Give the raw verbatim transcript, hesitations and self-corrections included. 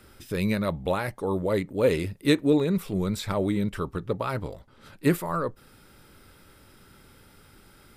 thing in a black or white way, it will influence how we interpret the Bible. If our